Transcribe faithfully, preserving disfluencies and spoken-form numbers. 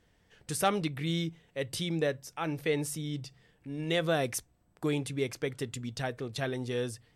to some degree, a team that's unfancied, never ex- going to be expected to be title challengers.